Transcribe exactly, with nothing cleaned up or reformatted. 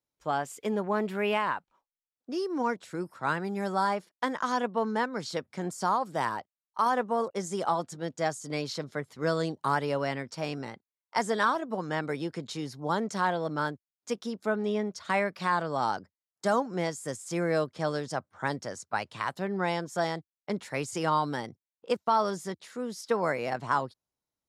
Plus, in the Wondery app. Need more true crime in your life? An Audible membership can solve that. Audible is the ultimate destination for thrilling audio entertainment. As an Audible member, you could choose one title a month to keep from the entire catalog. Don't miss The Serial Killer's Apprentice by Katherine Ramsland and Tracy Ullman. It follows the true story of how